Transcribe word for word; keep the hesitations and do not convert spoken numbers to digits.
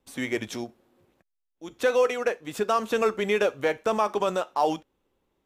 സ്വീകരിച്ചു. ഉച്ചകോടിയുടെ വിശദാംശങ്ങൾ പിന്നീട് വ്യക്തമാക്കുമെന്ന് ഔദ്യോഗിക